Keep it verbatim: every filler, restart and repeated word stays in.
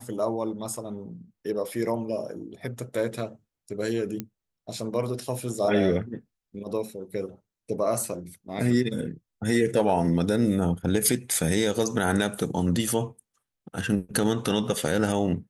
في الأول مثلا يبقى في رملة الحتة بتاعتها تبقى هي دي، عشان برضو تحافظ على ايوه. النظافة وكده، تبقى أسهل معاك. هي هي طبعا ما دام خلفت فهي غصب عنها بتبقى نظيفة، عشان كمان تنظف عيالها